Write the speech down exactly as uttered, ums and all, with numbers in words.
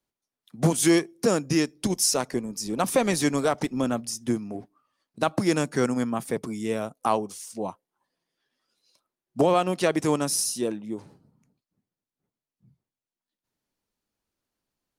Bon Dieu, tendez tout ça que nous disons. On a fait mes yeux nous rapidement, on a dit deux mots. On a prié dans le cœur, nous-mêmes, on a fait prière à haute voix. Bon, à nous qui habitons dans le ciel, yo.